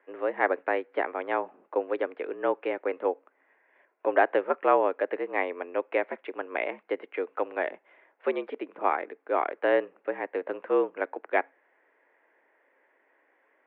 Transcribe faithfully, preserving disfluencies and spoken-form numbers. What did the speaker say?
với hai bàn tay chạm vào nhau cùng với dòng chữ Nokia quen thuộc. Cũng đã từ rất lâu rồi, kể từ cái ngày mà Nokia phát triển mạnh mẽ trên thị trường công nghệ với những chiếc điện thoại được gọi tên với hai từ thân thương là cục gạch.